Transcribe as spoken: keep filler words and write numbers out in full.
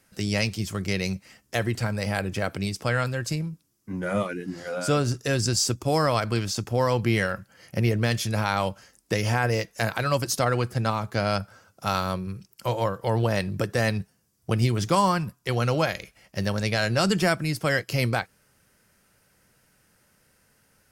the Yankees were getting every time they had a Japanese player on their team? No, I didn't hear that. So it was, it was a Sapporo, I believe, a Sapporo beer. And he had mentioned how they had it. I don't know if it started with Tanaka um, or, or when, but then when he was gone, it went away. And then when they got another Japanese player, it came back.